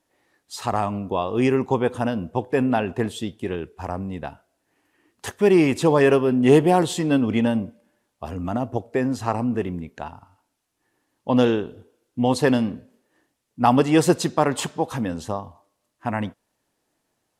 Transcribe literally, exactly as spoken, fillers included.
사랑과 의를 고백하는 복된 날 될 수 있기를 바랍니다. 특별히 저와 여러분 예배할 수 있는 우리는 얼마나 복된 사람들입니까? 오늘 모세는 나머지 여섯 지파를 축복하면서 하나님